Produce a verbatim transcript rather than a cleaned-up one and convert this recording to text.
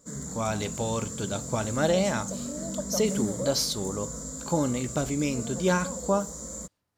quale porto, da quale marea, sei tu da solo, con il pavimento di acqua